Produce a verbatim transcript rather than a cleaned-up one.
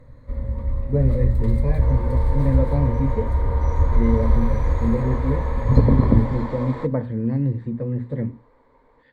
Bueno, este, estaba mirando otra noticia de la contratación de Rusia y que actualmente Barcelona necesita un extremo.